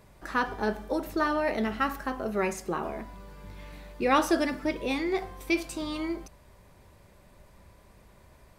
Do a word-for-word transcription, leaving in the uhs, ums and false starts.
a cup of oat flour and a half cup of rice flour. You're also going to put in fifteen